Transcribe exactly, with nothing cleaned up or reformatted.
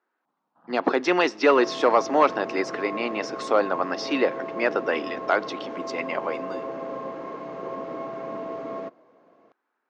Необходимо сделать все возможное для искоренения сексуального насилия как метода или тактики ведения войны.